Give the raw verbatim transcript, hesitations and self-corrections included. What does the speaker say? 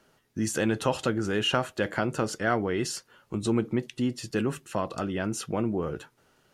Sie ist eine Tochtergesellschaft der Qantas Airways und somit Mitglied der Luftfahrtallianz Oneworld.